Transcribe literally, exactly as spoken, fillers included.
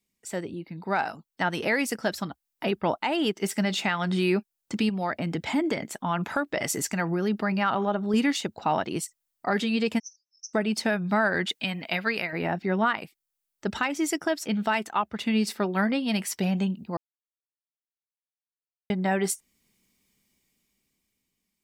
so that you can grow. Now, the Aries eclipse on April eighth is going to challenge you to be more independent on purpose. It's going to really bring out a lot of leadership qualities, urging you to get ready to emerge in every area of your life. The Pisces eclipse invites opportunities for learning and expanding your. Notice